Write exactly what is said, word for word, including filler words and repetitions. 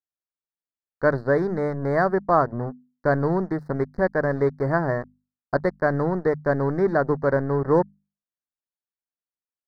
ਕਰਜ਼ਈ ਨੇ ਨਿਆਂ ਵਿਭਾਗ ਨੂੰ ਕਾਨੂੰਨ ਦੀ ਸਮੀਖਿਆ ਕਰਨ ਲਈ ਕਿਹਾ ਹੈ ਅਤੇ ਕਾਨੂੰਨ ਦੇ ਕਾਨੂੰਨੀ ਲਾਗੂਕਰਨ ਨੂੰ ਰੋਕ